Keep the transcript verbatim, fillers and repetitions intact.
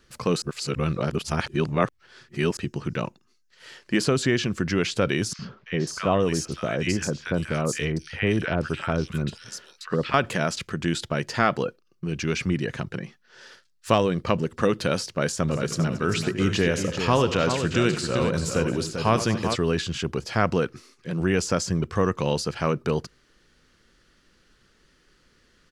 closer heals people who don't. The Association for Jewish Studies, a scholarly society, had sent out a paid advertisement for a podcast produced by Tablet, the Jewish media company. Following public protest by some of its members, the A J S apologized for doing so and said it was pausing its relationship with Tablet and reassessing the protocols of how it built